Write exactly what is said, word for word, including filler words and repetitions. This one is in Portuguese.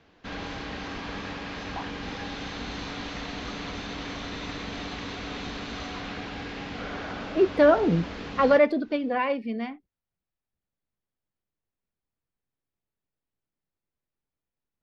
Então, agora é tudo pendrive, né?